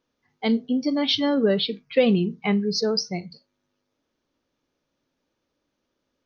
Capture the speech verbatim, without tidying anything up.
an international worship training and resource center.